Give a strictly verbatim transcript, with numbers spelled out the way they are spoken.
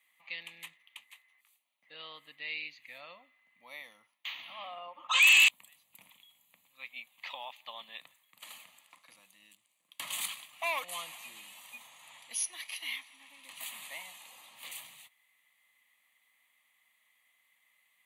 Can Bill the days go? Where? Hello. It's like you coughed on it. Because I did. Oh! I want to. It's not gonna happen. I'm gonna get fucking banned.